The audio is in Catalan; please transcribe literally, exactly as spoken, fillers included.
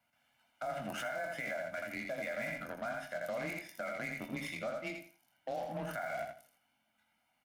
Els mossàrabs eren majoritàriament romans catòlics del ritu visigòtic o mossàrab.